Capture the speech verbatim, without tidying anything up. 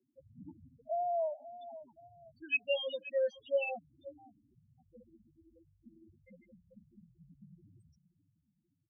Should go on the first draw.